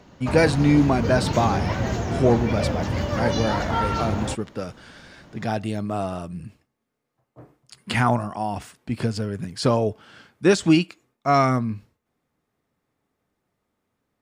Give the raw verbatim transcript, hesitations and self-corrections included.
You guys knew my Best Buy, horrible Best Buy thing, right? Where I, I almost ripped the the goddamn um, counter off because of everything. So this week, um,